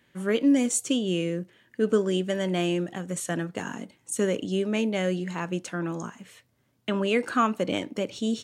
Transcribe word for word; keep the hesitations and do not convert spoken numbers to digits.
I've written this to you who believe in the name of the Son of God, so that you may know you have eternal life. And we are confident that he